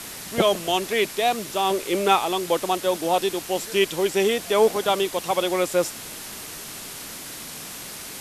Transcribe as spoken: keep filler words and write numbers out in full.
প্ৰিয় মন্ত্ৰী টেম জাং ইমনা আলং বৰ্তমান তেওঁ গুৱাহাটীত উপস্থিত হৈছেহি তেওঁৰ সৈতে আমি কথা পাতিবলৈ চেষ্টা